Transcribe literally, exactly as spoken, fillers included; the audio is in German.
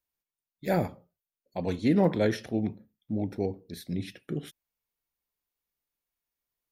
Ja, aber jener Gleichstrommotor ist nicht bürstenfest.